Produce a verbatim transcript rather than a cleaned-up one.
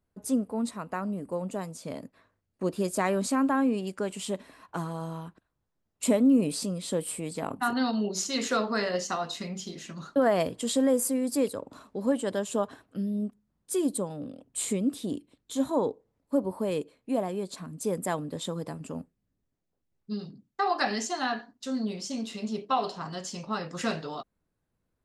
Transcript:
进工厂当女工赚钱，补贴家用，相当于一个就是呃全女性社区这样子。像那种母系社会的小群体是吗？对，就是类似于这种，我会觉得说，嗯，这种群体之后会不会越来越常见在我们的社会当中？嗯，但我感觉现在就是女性群体抱团的情况也不是很多。